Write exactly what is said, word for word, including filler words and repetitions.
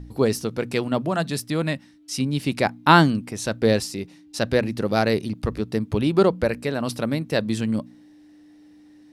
questo, perché una buona gestione significa anche sapersi, saper ritrovare il proprio tempo libero, perché la nostra mente ha bisogno